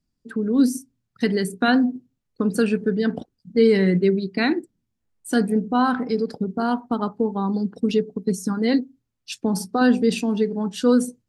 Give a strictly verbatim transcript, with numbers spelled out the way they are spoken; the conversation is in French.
Toulouse, près de l'Espagne. Comme ça, je peux bien profiter euh, des week-ends. Ça, d'une part. Et d'autre part, par rapport à mon projet professionnel, je pense pas que je vais changer grand-chose.